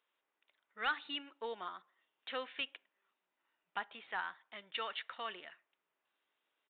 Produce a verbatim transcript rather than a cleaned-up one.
Rahim Omar, Taufik Batisa, and George Collier.